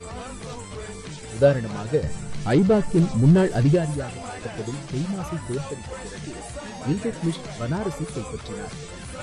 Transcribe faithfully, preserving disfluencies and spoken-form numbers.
உதாரணமாக ஐபாக்கின் முன்னாள் அதிகாரியாக இருக்கப்படும் பெய்மாஸை தோற்கடித்த பிறகு இல்துத்மிஷ் பனாரஸை கைப்பற்றினார்.